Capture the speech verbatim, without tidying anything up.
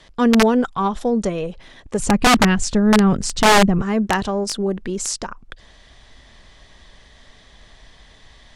On one awful day, the second master announced to me that my battles would be stopped.